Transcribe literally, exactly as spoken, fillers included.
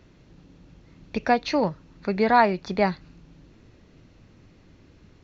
пикачу выбираю тебя